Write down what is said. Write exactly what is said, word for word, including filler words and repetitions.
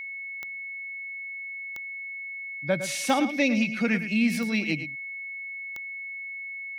That's something he could have easily ignored.